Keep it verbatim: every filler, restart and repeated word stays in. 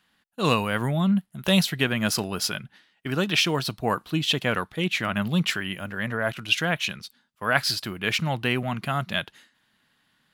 Hello everyone, and thanks for giving us a listen. If you'd like to show our support, please check out our Patreon and Linktree under Interactive Distractions for access to additional Day one content.